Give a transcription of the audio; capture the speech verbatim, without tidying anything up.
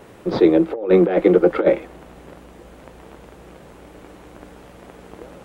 and falling back into the tray.